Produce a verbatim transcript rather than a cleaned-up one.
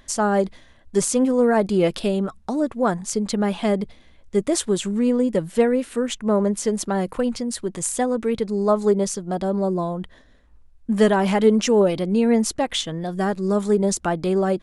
side, the singular idea came all at once into my head that this was really the very first moment since my acquaintance with the celebrated loveliness of Madame Lalande that I had enjoyed a near inspection of that loveliness by daylight